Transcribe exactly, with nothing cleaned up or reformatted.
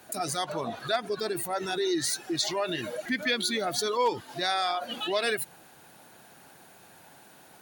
has happened. Dangote refinery is, is running. P P M C have said, oh, they are already